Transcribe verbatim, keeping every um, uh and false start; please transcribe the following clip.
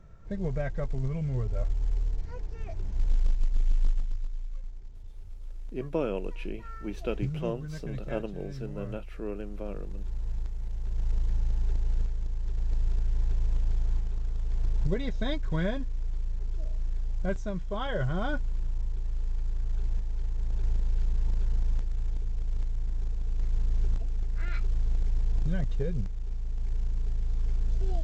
I think we'll back up a little more though. In biology, we study plants and animals in their natural environment. What do you think, Quinn? That's some fire, huh? You're not kidding.